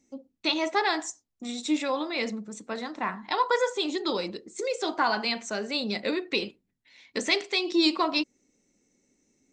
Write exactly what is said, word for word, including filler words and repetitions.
Tem restaurantes de tijolo mesmo que você pode entrar. É uma coisa assim, de doido. Se me soltar lá dentro sozinha, eu me perco. Eu sempre tenho que ir com alguém